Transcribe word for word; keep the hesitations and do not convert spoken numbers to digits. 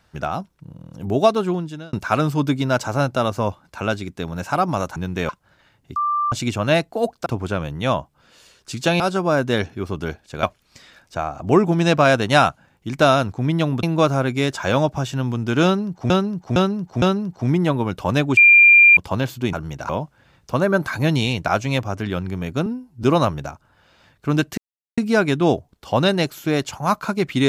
입니다. 음, 뭐가 더 좋은지는 다른 소득이나 자산에 따라서 달라지기 때문에 사람마다 다른데요. 하시기 전에 꼭 더 보자면요. 직장에 따져봐야 될 요소들 제가 자, 뭘 고민해봐야 되냐? 일단 국민연금과 다르게 자영업 하시는 분들은 국민, 국민, 국민, 국민연금을 더 내고 싶, 더 낼 수도 있습니다. 더 내면 당연히 나중에 받을 연금액은 늘어납니다. 그런데 특이하게도 더 낸 액수에 정확하게 비례